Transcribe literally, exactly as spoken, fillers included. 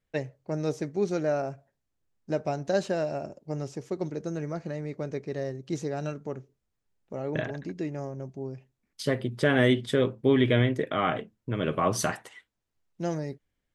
Eh, Cuando se puso la, la pantalla, cuando se fue completando la imagen, ahí me di cuenta que era él. Quise ganar por, por algún Ya, puntito y no, no pude. Jackie Chan ha dicho públicamente, ay, no me lo pausaste. No me